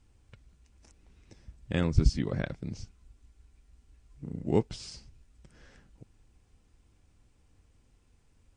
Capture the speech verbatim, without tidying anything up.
And let's just see what happens. Whoops.